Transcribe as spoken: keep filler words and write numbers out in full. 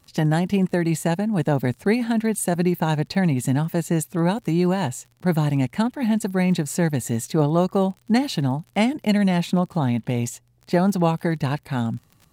In nineteen thirty-seven with over three hundred seventy-five attorneys in offices throughout the U S, providing a comprehensive range of services to a local, national, and international client base. Jones Walker dot com.